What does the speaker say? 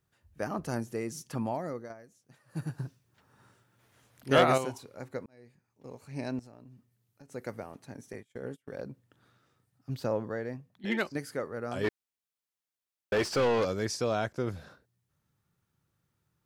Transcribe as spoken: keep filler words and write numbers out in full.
Valentine's Day's tomorrow, guys. yeah, yeah, I guess that's, I've got my little hands on. That's like a Valentine's Day shirt. It's red. I'm celebrating. You know, Nick's got red on. Are they still are they still active?